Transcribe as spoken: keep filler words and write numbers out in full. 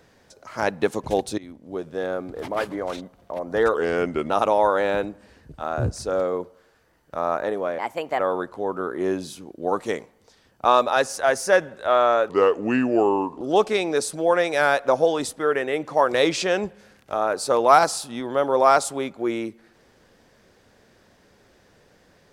had difficulty with them. It might be on, on their end and not our end. Uh, so uh, anyway, I think that our recorder is working. Um, I, I said uh, that we were looking this morning at the Holy Spirit and incarnation. Uh, so last, you remember last week we